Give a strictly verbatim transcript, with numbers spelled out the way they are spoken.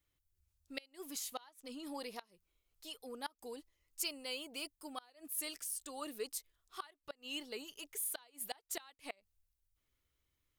ਮੈਨੂੰ ਵਿਸ਼ਵਾਸ ਨਹੀਂ ਹੋ ਰਿਹਾ ਹੈ ਕੀ ਉਨ੍ਹਾਂ ਕੋਲ ਚੇਨੱਈ ਦੇ ਕੁਮਾਰਨ ਸਿਲਕਸ ਸਟੋਰ ਵਿੱਚ ਹਰ ਪਨੀਰ ਲਈ ਇੱਕ ਸਾਇਜ਼ ਦਾ ਚਾਰਟ ਹੈ।